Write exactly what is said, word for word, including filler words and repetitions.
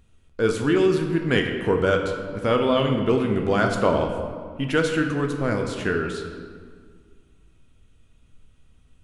As real as you could make it, Corbett, without allowing the building to blast off. He gestured towards pilots' chairs.